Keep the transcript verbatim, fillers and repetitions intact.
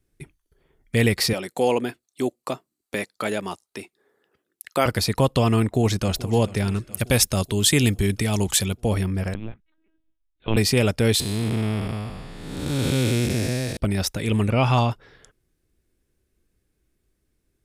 Veljeksiä oli kolme, Jukka, Pekka ja Matti. Karkasi kotoa noin kuusitoistavuotiaana ja pestautui sillinpyyntialukselle Pohjanmerelle. Oli siellä töissä Espanjasta ilman rahaa